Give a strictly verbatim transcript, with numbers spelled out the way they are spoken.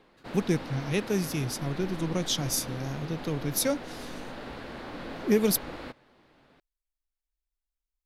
Вот это, а это здесь, а вот это убрать шасси, а вот это вот, и все. И